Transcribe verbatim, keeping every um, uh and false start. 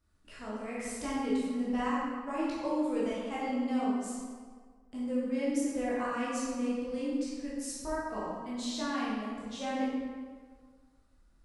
Color extended from the back right over the head and nose, and the rims of their eyes when they blinked could sparkle and shine like the jetted